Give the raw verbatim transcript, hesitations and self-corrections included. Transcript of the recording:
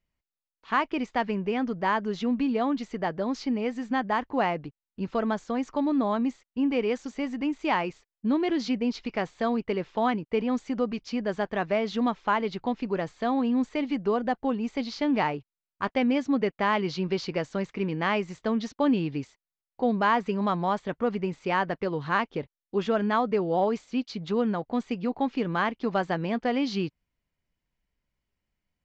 Hacker está vendendo dados de um bilhão de cidadãos chineses na Dark Web. Informações como nomes, endereços residenciais, números de identificação e telefone teriam sido obtidas através de uma falha de configuração em um servidor da polícia de Xangai. Até mesmo detalhes de investigações criminais estão disponíveis. Com base em uma amostra providenciada pelo hacker, o jornal The Wall Street Journal conseguiu confirmar que o vazamento é legítimo.